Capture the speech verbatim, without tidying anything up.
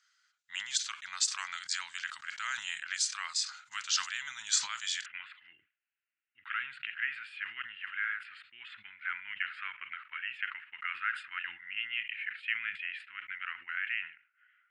Министр иностранных дел Великобритании Лиз Трасс в это же время нанесла визит в Москву. Украинский кризис сегодня является способом для многих западных политиков показать свое умение эффективно действовать на мировой арене.